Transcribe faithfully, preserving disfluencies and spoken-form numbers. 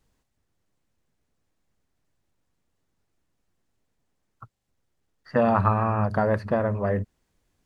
अच्छा हाँ, कागज का रंग वाइट।